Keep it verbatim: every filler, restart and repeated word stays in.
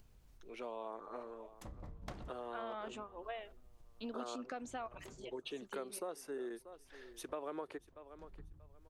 Genre un... un, un, un genre, ouais. Une routine un, comme ça, on va dire. Une routine comme ça, c'est... C'est pas vraiment...